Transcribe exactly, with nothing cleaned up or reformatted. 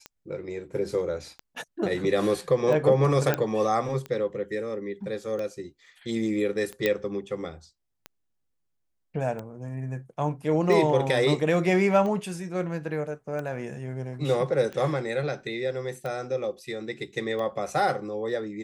Dormir tres horas. Ahí miramos Me cómo, cómo nos acostumbran. acomodamos, pero prefiero dormir tres horas y, y vivir despierto mucho más. Claro, de- de- aunque Sí, porque uno no ahí, creo que viva mucho si duerme tres horas toda la vida, yo creo no, que... pero de todas maneras la trivia no me está dando la opción de que qué me va a pasar. No voy a vivir